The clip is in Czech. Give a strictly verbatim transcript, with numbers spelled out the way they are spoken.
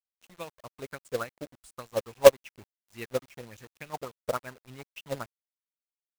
Používal v aplikaci léku ústaza do hlavičky, zjednodušeně řečeno byl spraven injekčně na krk.